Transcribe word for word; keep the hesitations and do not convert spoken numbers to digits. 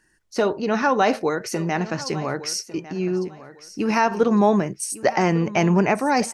So, you know, how life works and manifesting works, you, you have little moments. And, and whenever I